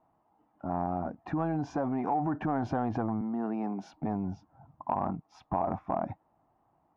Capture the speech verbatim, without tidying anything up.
uh, two hundred seventy over two hundred seventy-seven million spins on Spotify.